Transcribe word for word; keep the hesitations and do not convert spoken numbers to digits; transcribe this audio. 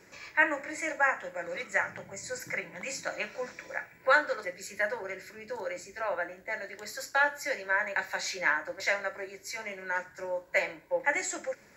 hanno preservato e valorizzato questo scrigno di storia e cultura. Quando il visitatore, il fruitore, si trova all'interno di questo spazio rimane affascinato, c'è una proiezione in un altro tempo. Adesso